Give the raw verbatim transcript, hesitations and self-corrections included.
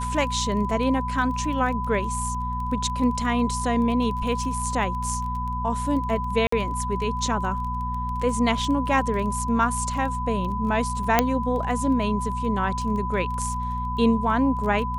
reflection that in a country like Greece, which contained so many petty states, often at variance with each other, these national gatherings must have been most valuable as a means of uniting the Greeks in one great